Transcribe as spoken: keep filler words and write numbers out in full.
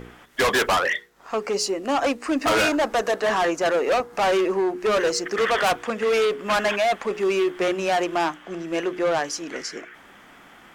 ပြောပြပါတယ်ဟုတ်ကဲ့ရှင်နော်အဲ့ဖွံ့ဖြိုးရေးနဲ့ပတ်သက်တဲ့ဟာတွေကြတော့ရောဘာဟိုပြောလဲရှင်သူတို့ဘက်ကဖွံ့ဖြိုးရေးမြန်မာနိုင်ငံရဲ့ဖွံ့ဖြိုးရေးဘယ်နေရာတွေမှာကူညီမယ်လို့ပြောတာရှိလဲရှင်